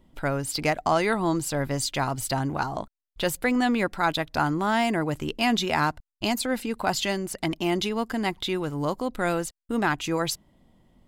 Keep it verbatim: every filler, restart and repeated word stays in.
pros to get all your home service jobs done well. Just bring them your project online or with the Angie app, answer a few questions, and Angie will connect you with local pros who match your